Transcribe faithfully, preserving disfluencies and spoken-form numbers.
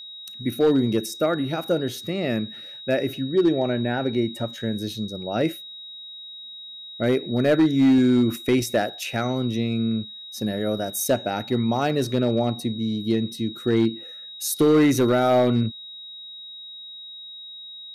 before we even get started, you have to understand that if you really want to navigate tough transitions in life, right, whenever you face that challenging scenario, that setback, your mind is going to want to begin to create stories around